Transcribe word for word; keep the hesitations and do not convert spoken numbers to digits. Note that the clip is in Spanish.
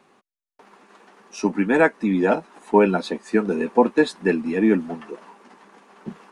Su primera actividad fue en la sección de deportes del diario El Mundo.